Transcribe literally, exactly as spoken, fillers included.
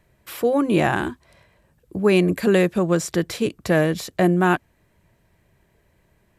California, when Calliope was detected in March